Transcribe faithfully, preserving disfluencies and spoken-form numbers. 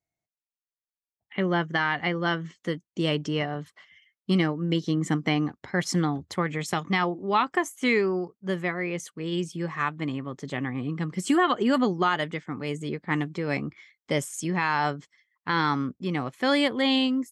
I love that. I love the the idea of, you know, making something personal toward yourself. Now, walk us through the various ways you have been able to generate income, because you have you have a lot of different ways that you're kind of doing this. You have, um, you know, affiliate links,